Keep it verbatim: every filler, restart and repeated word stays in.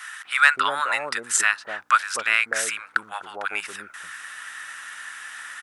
He went, he went on, on into the set, but his but legs, legs seemed to wobble beneath him.